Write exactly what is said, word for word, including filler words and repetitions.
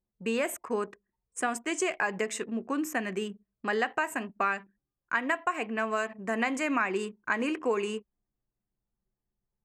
B S Khot, संस्थेचे अध्यक्ष मुकुंद सनदी, मल्लप्पा संकपाळ, अण्णप्पा हेग्नवर, धनंजय माळी, अनिल कोळी,